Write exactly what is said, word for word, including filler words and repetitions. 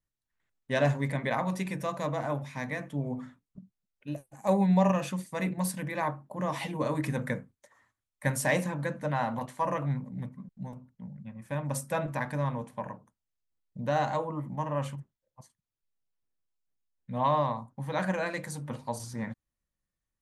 يا لهوي، كان بيلعبوا تيكي تاكا بقى وحاجات و... لا، اول مره اشوف فريق مصر بيلعب كرة حلوة قوي كده بجد. كان ساعتها بجد انا بتفرج م... م... م... يعني فاهم، بستمتع كده وانا بتفرج. ده اول مره اشوف مصر. اه، وفي الاخر الاهلي كسب بالحظ يعني.